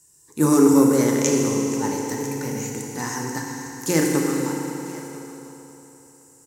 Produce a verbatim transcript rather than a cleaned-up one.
johon Robert ei ollut välittänyt perehdyttää häntä kertomalla